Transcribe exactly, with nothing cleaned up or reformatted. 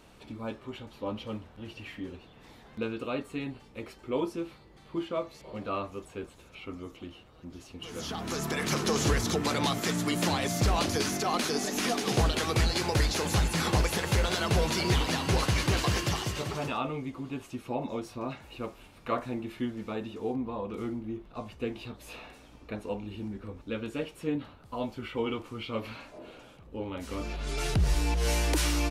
Die White Push-Ups waren schon richtig schwierig. Level dreizehn, Explosive Push-Ups, und da wird es jetzt schon wirklich ein bisschen schwer. Ich habe keine Ahnung, wie gut jetzt die Form aus war. Ich habe gar kein Gefühl, wie weit ich oben war oder irgendwie. Aber ich denke, ich habe es ganz ordentlich hinbekommen. Level sechzehn, Arm-to-Shoulder Push-Up. Oh mein Gott.